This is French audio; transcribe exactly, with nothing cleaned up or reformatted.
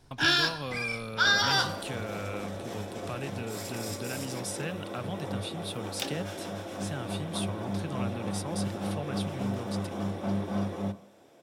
Un point d'or euh, magique euh, pour, pour parler de, de, de la mise en scène. Avant d'être un film sur le skate, c'est un film sur l'entrée dans l'adolescence et la formation d'une identité.